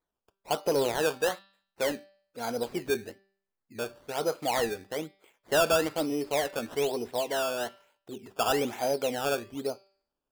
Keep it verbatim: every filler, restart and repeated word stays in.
حتى لو الهدف ده فاهم يعني بسيط جدا، بس هدف معين فاهم، سواء بقى مثلا ايه، سواء كان شغل، سواء بقى تتعلم حاجة مهارة جديدة،